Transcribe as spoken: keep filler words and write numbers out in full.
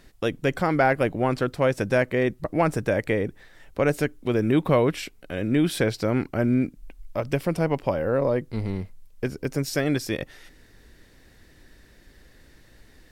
like they come back like once or twice a decade, once a decade, but it's a, with a new coach, a new system, and a different type of player. Like mm-hmm. it's it's insane to see.